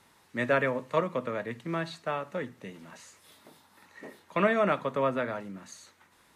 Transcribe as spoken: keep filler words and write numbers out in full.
メダルを取ることができましたと言っています。このようなことわざがあります。